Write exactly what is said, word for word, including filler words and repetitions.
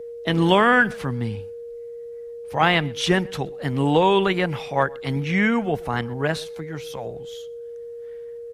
and learn from me. For I am gentle and lowly in heart, and you will find rest for your souls.